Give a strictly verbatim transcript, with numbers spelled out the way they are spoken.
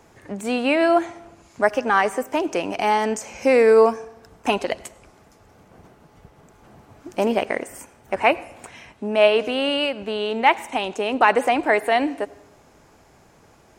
Do you recognize this painting, and who painted it? Any takers? Okay. Maybe the next painting by the same person. The